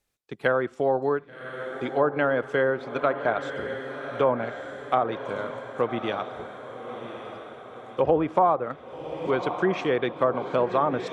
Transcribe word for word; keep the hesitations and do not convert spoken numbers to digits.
to carry forward the ordinary affairs of the dicastery, donec aliter providiatur. The Holy Father, who has appreciated Cardinal Pell's honesty,